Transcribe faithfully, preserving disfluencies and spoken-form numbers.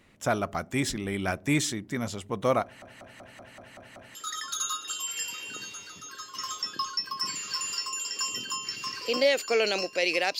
τσαλαπατήσει, λαιλατήσει, τι να σας πω τώρα. Είναι εύκολο να μου περιγράψει